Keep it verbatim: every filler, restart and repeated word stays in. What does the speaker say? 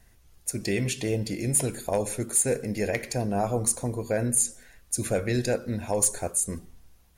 Zudem stehen die Insel-Graufüchse in direkter Nahrungskonkurrenz zu verwilderten Hauskatzen.